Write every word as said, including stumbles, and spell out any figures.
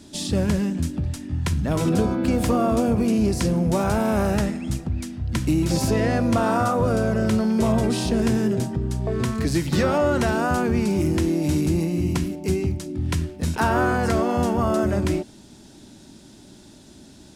Now I'm looking for a reason why you even said my word in emotion. Cause if you're not really, then I don't wanna be.